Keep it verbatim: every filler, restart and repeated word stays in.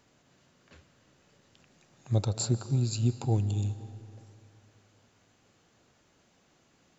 мотоциклы из японии